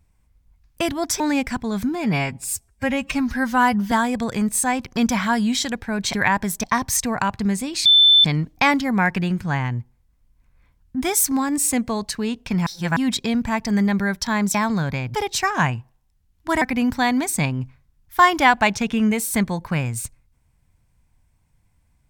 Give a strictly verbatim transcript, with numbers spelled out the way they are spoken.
It will take only a couple of minutes, but it can provide valuable insight into how you should approach your app's App Store optimization and your marketing plan. This one simple tweak can have a huge impact on the number of times downloaded. Give it a try. What marketing plan missing? Find out by taking this simple quiz.